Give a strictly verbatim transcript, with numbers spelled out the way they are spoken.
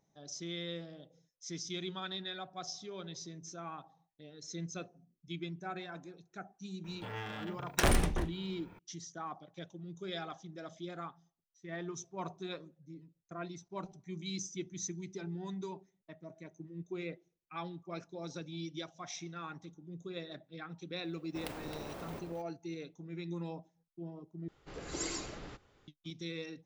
Eh, se, se si rimane nella passione senza, eh, senza diventare ag- cattivi, allora appunto lì ci sta, perché comunque alla fine della fiera, se è lo sport di, tra gli sport più visti e più seguiti al mondo, è perché comunque ha un qualcosa di, di affascinante. Comunque è, è anche bello vedere tante volte come vengono come dite